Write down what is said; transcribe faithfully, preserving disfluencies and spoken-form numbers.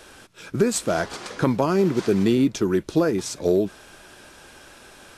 This fact, combined with the need to replace old